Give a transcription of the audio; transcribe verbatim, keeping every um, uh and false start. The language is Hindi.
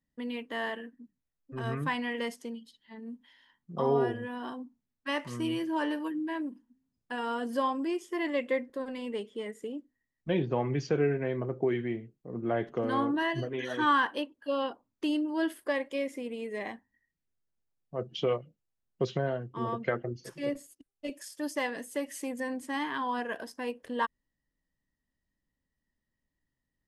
टर्मिनेटर, हम्म। Final destination. ओ। और वेब हम्म। सीरीज हॉलीवुड में जॉम्बीज से रिलेटेड तो नहीं देखी ऐसी। नहीं, जॉम्बी से related नहीं, मतलब कोई भी, लाइक नॉर्मल, मनी हाइस्ट। हाँ, एक टीन वुल्फ करके सीरीज है। अच्छा, उसमें अ, मतलब क्या कंसेप्ट है? उसके six to seven six seasons हैं और उसका एक